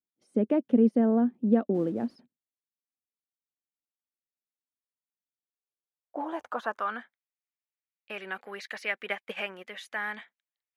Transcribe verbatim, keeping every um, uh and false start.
sekä Grisella ja Uljas. Kuuletko sä ton? Elina kuiskasi ja pidätti hengitystään.